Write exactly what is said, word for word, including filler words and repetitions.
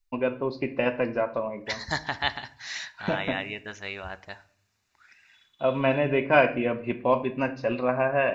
मगर तो उसकी तह तक जाता हूँ हाँ एकदम यार, ये तो सही बात है। अब मैंने देखा कि अब हिप हॉप इतना चल रहा है,